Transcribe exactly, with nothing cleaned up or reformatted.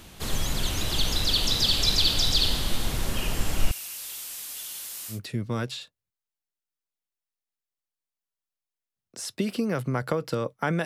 Too much. Speaking of Makoto, I met